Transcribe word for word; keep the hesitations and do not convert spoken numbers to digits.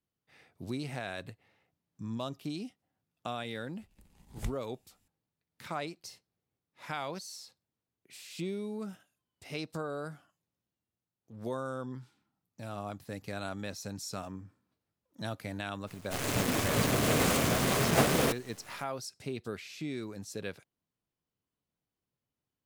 We had monkey, iron, rope, kite, house, shoe, paper, worm. Oh, I'm thinking I'm missing some. Okay, now I'm looking back. It's house, paper, shoe instead of